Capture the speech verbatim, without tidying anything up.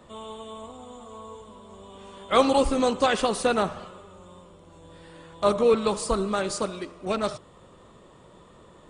عمره ثمانية عشر سنة، أقول له صل ما يصلي وأنا